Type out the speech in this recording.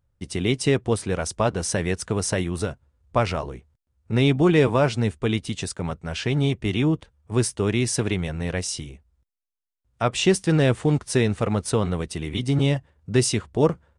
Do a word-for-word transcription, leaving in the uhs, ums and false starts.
Десятилетия после распада Советского Союза, пожалуй, наиболее важный в политическом отношении период в истории современной России. Общественная функция информационного телевидения до сих пор